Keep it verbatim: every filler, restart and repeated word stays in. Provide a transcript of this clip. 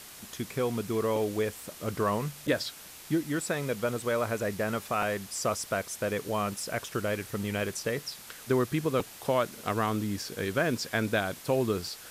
to kill Maduro with a drone? Yes. You're, you're saying that Venezuela has identified suspects that it wants extradited from the United States? There were people that caught around these events and that told us